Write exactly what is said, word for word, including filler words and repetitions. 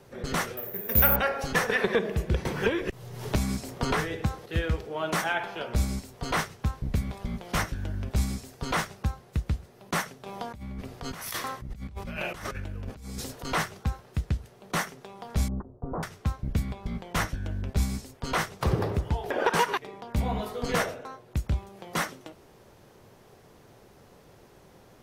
Three, two, one, action.